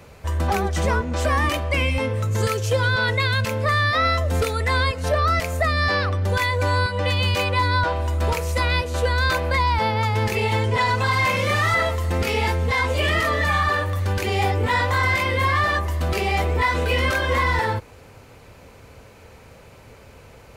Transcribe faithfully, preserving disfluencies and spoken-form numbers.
Ở trong trái tim, dù cho năm tháng, dù nơi chốn xa, quê hương đi đâu cũng sẽ trở về. Việt Nam I love, Việt Nam you love, Việt Nam I love, Việt Nam you love.